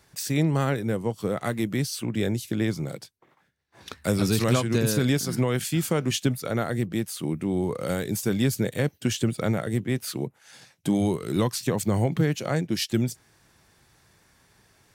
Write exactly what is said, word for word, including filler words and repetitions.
zehnmal in der Woche A G Bs zu, die er nicht gelesen hat. Also, also zum Beispiel, glaub, du installierst das neue FIFA, du stimmst einer A G B zu. Du äh, installierst eine App, du stimmst einer A G B zu. Du loggst dich auf einer Homepage ein, du stimmst